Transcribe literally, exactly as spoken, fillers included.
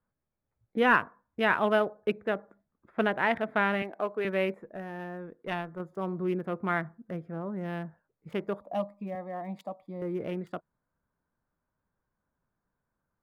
Ja, ja, alhoewel ik dat vanuit eigen ervaring ook weer weet, eh, ja, dat dan doe je het ook maar, weet je wel. Je je zet toch elke keer weer een stapje je ene stap